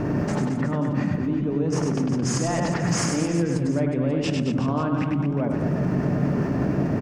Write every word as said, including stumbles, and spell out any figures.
to become legalistic and to set standards and regulations upon people who have